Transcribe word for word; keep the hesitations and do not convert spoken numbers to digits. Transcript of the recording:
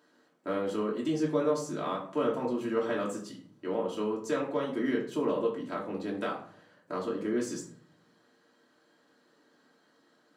当然说一定是关到死啊，不然放出去就害到自己。有网友说这样关一个月，坐牢都比他空间大。然后说一个月死。